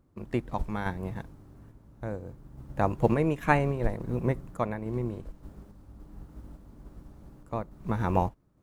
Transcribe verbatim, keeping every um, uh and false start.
ติดออกมาอย่างเงี้ยฮะเออแต่ผมไม่มีไข้ไม่มีอะไรไม่ก่อนหน้านี้ไม่มีก็มาหาหมอ